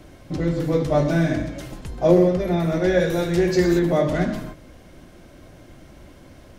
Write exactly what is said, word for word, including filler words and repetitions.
பேசும்போது பார்த்தேன், அவர் வந்து நான் நிறைய எல்லா நிகழ்ச்சிகளையும் பார்ப்பேன்.